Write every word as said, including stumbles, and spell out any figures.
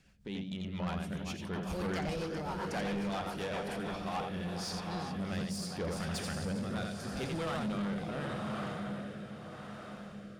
be in my friendship group through daily life, daily life yeah, or through partners, mm. my mates, girlfriends, friends, like that. People where I know,